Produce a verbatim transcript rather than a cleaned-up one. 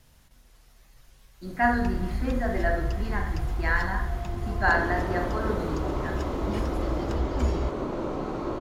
In caso di difesa della dottrina cristiana si parla di apologetica.